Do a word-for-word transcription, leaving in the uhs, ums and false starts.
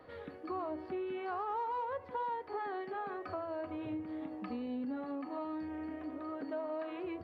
বসিয়াছ ধ্যান করি দীনবন্ধু দয়িত